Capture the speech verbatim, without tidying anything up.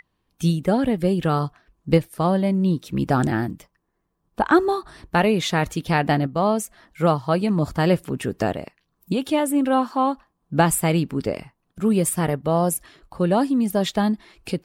دیدار وی را به فال نیک می دانند. و اما برای شرطی کردن باز راه‌های مختلف وجود داره. یکی از این راه‌ها بصری بوده. روی سر باز کلاهی می‌ذاشتن که